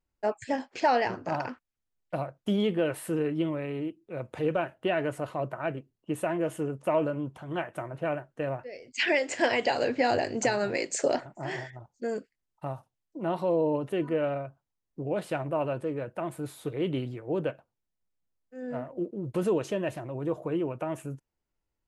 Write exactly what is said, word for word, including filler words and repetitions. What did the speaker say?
要漂漂亮啊吧？啊，第一个是因为呃陪伴，第二个是好打理，第三个是招人疼爱，长得漂亮，对吧？对，家人真爱长得漂亮，你讲的啊没错。啊啊啊啊！嗯啊，然后这个我想到的这个当时水里游的，嗯呃，我我不是我现在想的，我就回忆我当时